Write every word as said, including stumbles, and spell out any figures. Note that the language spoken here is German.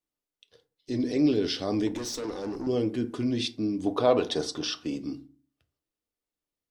In Englisch haben wir gestern einen unangekündigten Vokabeltest geschrieben.